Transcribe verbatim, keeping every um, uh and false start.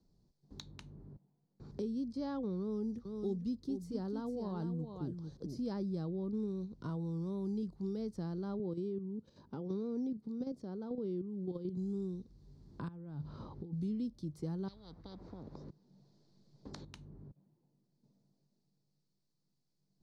Èyí jẹ́ àwòrán òbíkítí aláwọ̀ àlùkò tí a yà wọnú àwòrán onígun mẹ́ta aláwọ̀ eérú. Àwòrán onígun mẹ́ta aláwọ̀ eérú wọ inú ara òbíríkìtì aláwọ̀ purple.